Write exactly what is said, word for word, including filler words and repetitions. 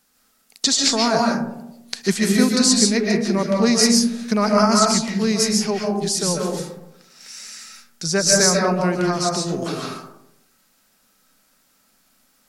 Just try it. If you feel disconnected, can I please, can I ask you, please help yourself? Does that sound not very pastoral?